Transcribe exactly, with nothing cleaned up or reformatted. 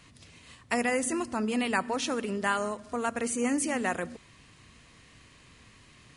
Agradecemos también el apoyo brindado por la Presidencia de la República